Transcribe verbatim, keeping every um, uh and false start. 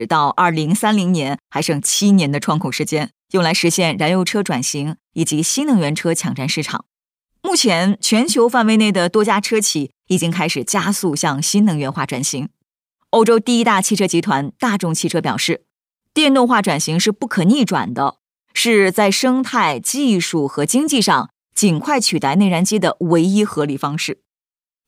直到二零三零年还剩七年的窗口时间，用来实现燃油车转型以及新能源车抢占市场。目前全球范围内的多家车企已经开始加速向新能源化转型。欧洲第一大汽车集团大众汽车表示，电动化转型是不可逆转的，是在生态、技术和经济上尽快取代内燃机的唯一合理方式。